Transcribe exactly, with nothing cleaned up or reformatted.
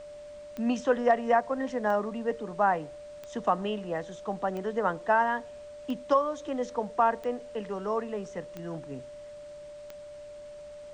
Mi solidaridad con el senador Uribe Turbay, su familia, sus compañeros de bancada y todos quienes comparten el dolor y la incertidumbre.